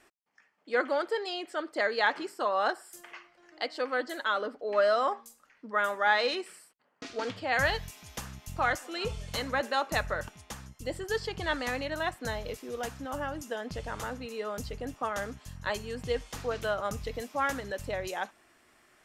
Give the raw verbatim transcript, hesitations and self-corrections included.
You're going to need some teriyaki sauce, extra virgin olive oil, brown rice, one carrot, parsley, and red bell pepper. This is the chicken I marinated last night. If you would like to know how it's done, check out my video on chicken parm. I used it for the um, chicken parm and the teriyaki.